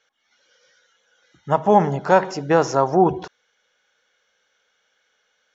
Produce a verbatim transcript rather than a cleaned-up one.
Напомни, как тебя зовут?